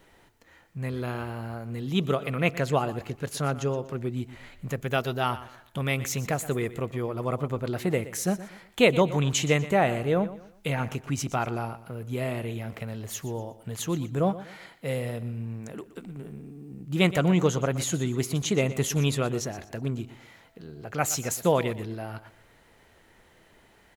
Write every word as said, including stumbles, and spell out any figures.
nel, nel libro, e non è casuale perché il personaggio proprio di, interpretato da Tom Hanks in Castaway è proprio, lavora proprio per la FedEx, che dopo un incidente aereo, e anche qui si parla uh, di aerei anche nel suo, nel suo libro, ehm, diventa l'unico sopravvissuto di questo incidente su un'isola deserta, quindi la classica storia della